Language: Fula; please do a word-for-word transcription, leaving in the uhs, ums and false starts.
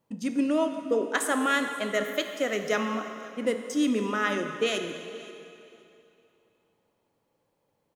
jibinoo dow asamaan e nder feccere jamma ina tiimi maayo deeƴe.